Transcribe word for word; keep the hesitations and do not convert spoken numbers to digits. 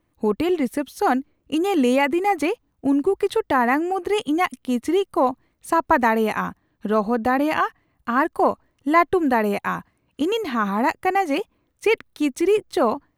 Hotel reception ᱤᱧᱮ ᱞᱟᱹᱭ ᱟᱹᱫᱤᱧᱟ ᱡᱮ ᱩᱱᱠᱩ ᱠᱤᱪᱷᱩ ᱴᱟᱲᱟᱝ ᱢᱩᱫᱽᱨᱮ ᱤᱧᱟᱹᱜ ᱠᱤᱪᱨᱤᱡ ᱠᱚ ᱥᱟᱯᱷᱟ ᱫᱟᱲᱮᱭᱟᱜᱼᱟ, ᱨᱚᱦᱚᱲ ᱫᱟᱲᱮᱭᱟᱜᱼᱟ ᱟᱨ ᱠᱚ ᱞᱟᱹᱴᱩᱢ ᱫᱟᱲᱮᱭᱟᱜᱼᱟ ᱾ ᱤᱧᱤᱧ ᱦᱟᱦᱟᱲᱟᱜ ᱠᱟᱱᱟ ᱡᱮ ᱪᱮᱫ ᱠᱤᱪᱨᱤᱡ ᱪᱚ